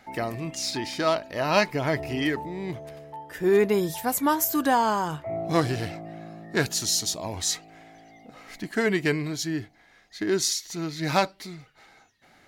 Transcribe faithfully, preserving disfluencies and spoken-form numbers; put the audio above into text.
ganz sicher Ärger geben. König, was machst du da? Oh je, jetzt ist es aus. Die Königin, sie, sie ist, sie hat...